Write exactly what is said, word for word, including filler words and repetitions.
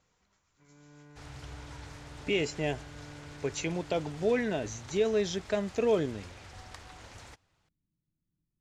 Песня «Почему так больно? Сделай же контрольный».